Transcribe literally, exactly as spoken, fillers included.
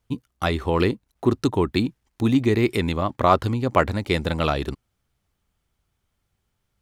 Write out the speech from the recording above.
ഐഹോളെ, കുർത്തുകോട്ടി, പുലിഗെരെ എന്നിവ പ്രാഥമിക പഠന കേന്ദ്രങ്ങളായിരുന്നു.